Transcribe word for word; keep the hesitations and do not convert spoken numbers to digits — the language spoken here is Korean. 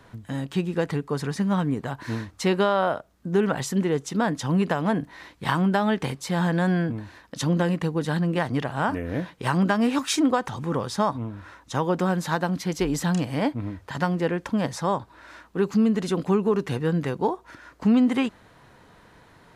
계기가 될 것으로 생각합니다. 음. 제가 늘 말씀드렸지만 정의당은 양당을 대체하는 음. 정당이 되고자 하는 게 아니라 네. 양당의 혁신과 더불어서 음. 적어도 한 사 당 체제 이상의 음. 다당제를 통해서 우리 국민들이 좀 골고루 대변되고 국민들의